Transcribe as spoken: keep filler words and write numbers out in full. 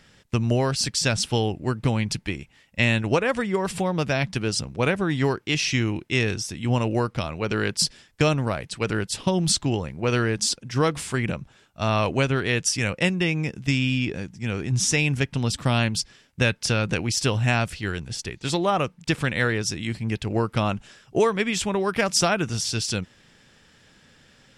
the more successful we're going to be. And whatever your form of activism, whatever your issue is that you want to work on, whether it's gun rights, whether it's homeschooling, whether it's drug freedom, uh, whether it's you know ending the uh, you know insane victimless crimes that uh, that we still have here in the state. There's a lot of different areas that you can get to work on, or maybe you just want to work outside of the system.